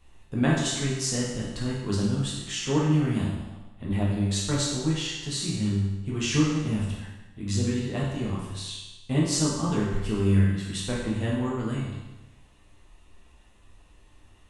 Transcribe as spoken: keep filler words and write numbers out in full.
The magistrate said that Tyke was a most extraordinary animal, and having expressed a wish to see him, he was shortly after exhibited at the office, and some other peculiarities respecting him were related.